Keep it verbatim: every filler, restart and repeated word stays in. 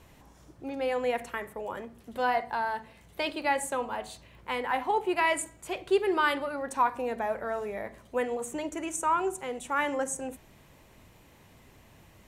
We may only have time for one, but uh, thank you guys so much. And I hope you guys t keep in mind what we were talking about earlier when listening to these songs, and try and listen.